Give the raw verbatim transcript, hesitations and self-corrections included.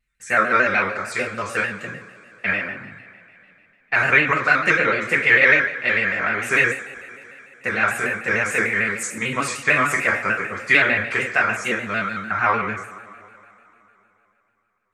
Se habla de la votación docente. Eh, es re importante, pero viste que eh, a veces te la hace, te la hace el mismo sistema, así que hasta te cuestionan qué están haciendo en las aulas.